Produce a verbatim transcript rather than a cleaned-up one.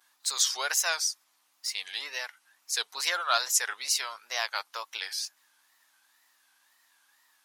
Sus fuerzas, sin líder, se pusieron al servicio de Agatocles.